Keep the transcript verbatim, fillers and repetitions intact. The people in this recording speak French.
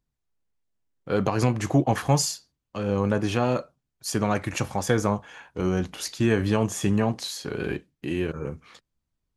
Euh, par exemple, du coup, en France, euh, on a déjà, c'est dans la culture française, hein, euh, tout ce qui est viande saignante euh, et euh,